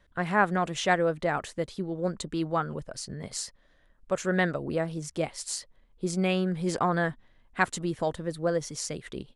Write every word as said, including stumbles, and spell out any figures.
I have not a shadow of doubt that he will want to be one with us in this. But remember, we are his guests. His name, his honor, have to be thought of as well as his safety.